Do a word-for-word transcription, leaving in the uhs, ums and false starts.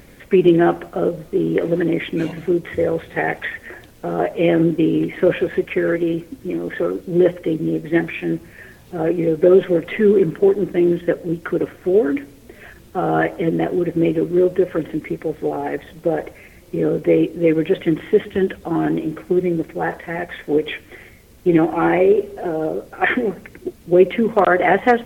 speeding up of the elimination of the food sales tax uh, and the Social Security, you know, sort of lifting the exemption. Uh, you know, those were two important things that we could afford, uh, and that would have made a real difference in people's lives. But, you know, they, they were just insistent on including the flat tax, which, you know, I, uh, I worked way too hard, as has